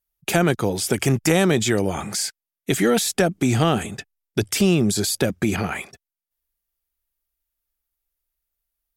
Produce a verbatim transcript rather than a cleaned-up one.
chemicals that can damage your lungs. If you're a step behind, the team's a step behind.